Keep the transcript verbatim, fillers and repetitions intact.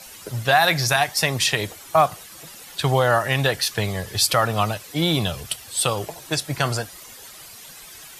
that exact same shape up to where our index finger is starting on an E note. So this becomes an